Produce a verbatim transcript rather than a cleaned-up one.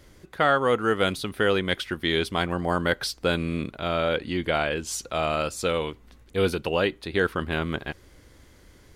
Car Road Revenge, some fairly mixed reviews. Mine were more mixed than uh, you guys. Uh, so it was a delight to hear from him.